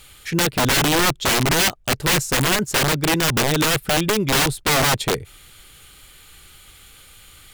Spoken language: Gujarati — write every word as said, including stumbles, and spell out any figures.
દેશના ખેલાડીઓ ચામડા અથવા સમાન સામગ્રીના બનેલા ફિલ્ડિંગ ગ્લોવ્સ પહેરે છે.